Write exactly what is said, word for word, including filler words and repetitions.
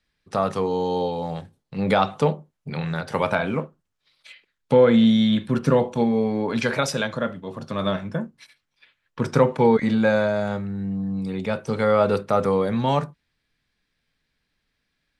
Adottato un gatto, un trovatello. Poi purtroppo il Jack Russell è ancora vivo, fortunatamente. Purtroppo il, ehm, il gatto che aveva adottato è morto.